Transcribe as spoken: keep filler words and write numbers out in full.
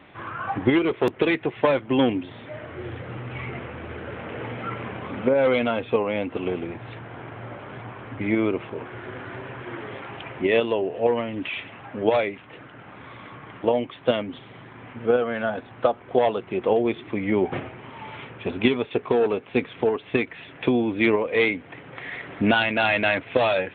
Beautiful, three to five blooms. Very nice oriental lilies. Beautiful. Yellow, orange, white, long stems. Very nice, top quality. It's always for you. Just give us a call at six four six, two zero eight, nine nine nine five.